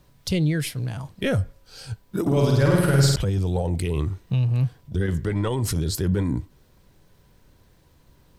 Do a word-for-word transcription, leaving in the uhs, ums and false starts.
ten years from now. Yeah. Well, the Democrats play the long game. Mm-hmm. They've been known for this. They've been